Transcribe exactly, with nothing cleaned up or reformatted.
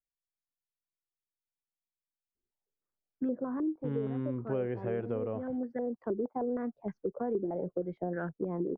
می‌خواهند که دولت مم، خارج از بورگس abierto, یا مزد تا بتوانند کسب و کاری برای خودشان راه بیندازند.